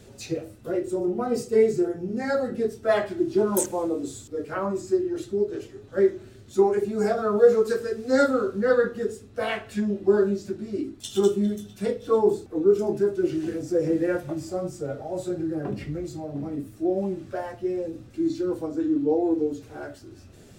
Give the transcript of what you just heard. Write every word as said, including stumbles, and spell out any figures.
T I F, right? So the money stays there and never gets back to the general fund of the, the county, city, or school district, right? So if you have an original T I F that never, never gets back to where it needs to be. So if you take those original T I F districts and say, hey, they have to be sunset, all of a sudden you're going to have a tremendous amount of money flowing back in to these general funds that you lower those taxes.